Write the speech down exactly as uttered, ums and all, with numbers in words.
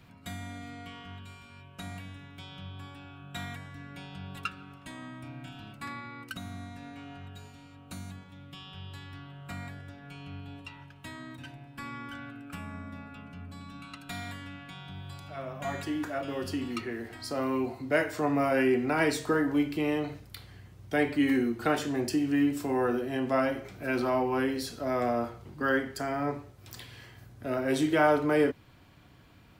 Uh, R T Outdoor T V here. So back from a nice, great weekend. Thank you, Countryman T V, for the invite. As always, uh, great time. Uh, as you guys may have